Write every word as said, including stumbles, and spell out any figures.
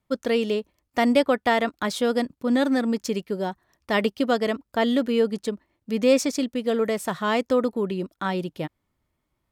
പാടലിപുത്രയിലെ തന്റെ കൊട്ടാരം അശോകൻ പുനർനിർമ്മിച്ചിരിക്കുക തടിക്കു പകരം കല്ലുപയോഗിച്ചും വിദേശശില്പികളുടെ സഹായത്തോടുകൂടിയും ആയിരിക്കാം